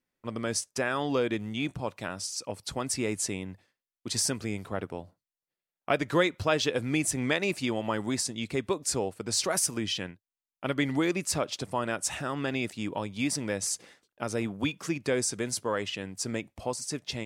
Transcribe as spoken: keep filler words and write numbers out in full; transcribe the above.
one of the most downloaded new podcasts of twenty eighteen, which is simply incredible. I had the great pleasure of meeting many of you on my recent U K book tour for The Stress Solution, and I've been really touched to find out how many of you are using this as a weekly dose of inspiration to make positive change